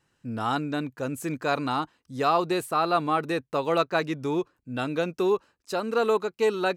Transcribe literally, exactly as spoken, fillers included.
ನಾನ್ ನನ್ ಕನ್ಸಿನ್ ಕಾರ್ನ ಯಾವ್ದೇ ಸಾಲ ಮಾಡ್ದೇ ತಗೊಳಕ್ಕಾಗಿದ್ದು ನಂಗಂತೂ ಚಂದ್ರಲೋಕಕ್ಕೇ ಲಕ್